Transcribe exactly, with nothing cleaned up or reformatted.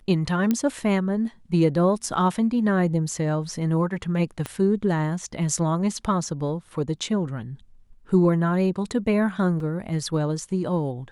In times of famine, the adults often deny themselves in order to make the food last as long as possible for the children, who are not able to bear hunger as well as the old.